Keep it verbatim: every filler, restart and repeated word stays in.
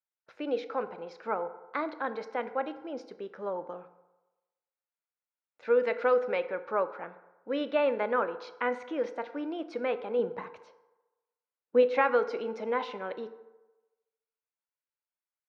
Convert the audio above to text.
Finnish companies grow and understand what it means to be global. Through the Growthmaker program, we gain the knowledge and skills that we need to make an impact. We travel to international e-